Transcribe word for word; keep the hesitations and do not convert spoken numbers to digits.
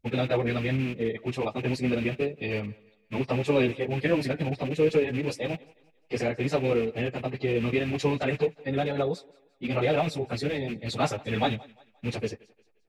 completamente de acuerdo. Yo también eh, escucho bastante música independiente. eh, me gusta mucho el, un género musical que me gusta mucho, de hecho, es el mismo emo, que se caracteriza por tener cantantes que no tienen mucho talento en el área de la voz y que en realidad graban sus canciones en, en su casa, en el baño, muchas veces.